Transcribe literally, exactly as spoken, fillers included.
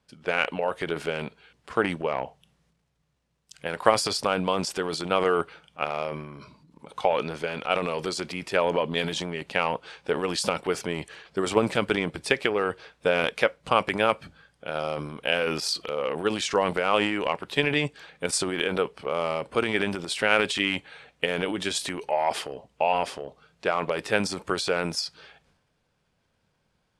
that market event pretty well. And across this nine months, there was another, um, call it an event. I don't know. There's a detail about managing the account that really stuck with me. There was one company in particular that kept popping up um, as a really strong value opportunity. And so we'd end up uh, putting it into the strategy, and it would just do awful, awful, down by tens of percents.